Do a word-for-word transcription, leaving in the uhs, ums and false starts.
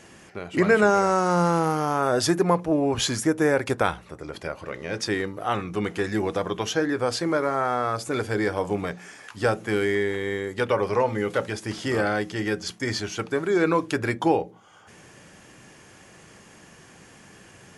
Ναι, είναι ένα ζήτημα που συζητιέται αρκετά τα τελευταία χρόνια. Έτσι. Αν δούμε και λίγο τα πρωτοσέλιδα, σήμερα στην Ελευθερία θα δούμε για, τη, για το αεροδρόμιο κάποια στοιχεία yeah. και για τις πτήσεις του Σεπτεμβρίου, ενώ κεντρικό